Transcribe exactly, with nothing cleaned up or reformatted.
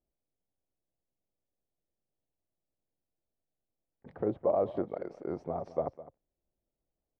Chris Bosh is, is not stopping.